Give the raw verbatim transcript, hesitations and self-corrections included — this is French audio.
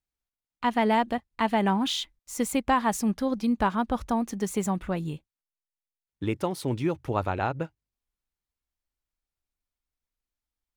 Avalab, Avalanche, se sépare à son tour d'une part importante de ses employés. Les temps sont durs pour Avalab.